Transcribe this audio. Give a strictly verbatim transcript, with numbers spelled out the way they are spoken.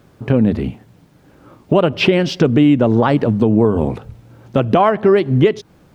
opportunity. What a chance to be the light of the world. The darker it gets,